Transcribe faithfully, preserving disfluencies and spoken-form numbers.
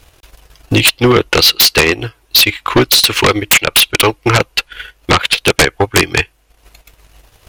Nicht nur, dass Stan sich kurz zuvor mit Schnaps betrunken hat, macht dabei Probleme.